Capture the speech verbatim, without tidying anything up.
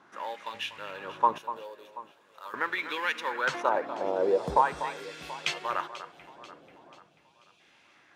all function, uh, you know, functionality. Uh, remember, you can go right to our website. Uh, we have pricing, a lot of